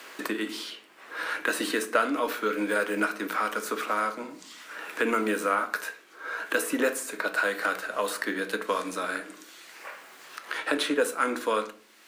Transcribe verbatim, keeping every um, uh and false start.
ich, dass ich es dann aufhören werde, nach dem Vater zu fragen, wenn man mir sagt, dass die letzte Karteikarte ausgewertet worden sei. Herrn Schieders Antwort